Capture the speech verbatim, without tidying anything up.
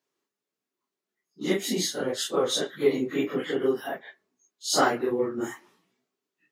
Gypsies were experts at getting people to do that, sighed the old man.